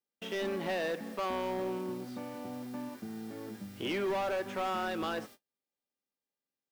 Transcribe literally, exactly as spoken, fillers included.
Headphones. You ought to try my